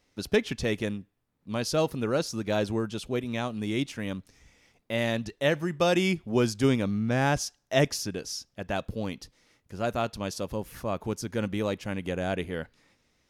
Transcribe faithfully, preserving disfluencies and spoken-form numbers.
this picture taken, myself and the rest of the guys were just waiting out in the atrium, and everybody was doing a mass exodus at that point because I thought to myself, oh, fuck, what's it going to be like trying to get out of here?